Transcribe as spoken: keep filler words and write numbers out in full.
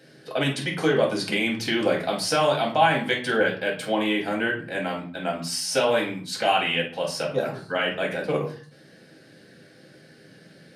I mean, to be clear about this game too, like I'm selling, I'm buying Victor at, at twenty-eight hundred, and I'm and I'm selling Scotty at plus seven hundred, yeah. right? Like I, totally.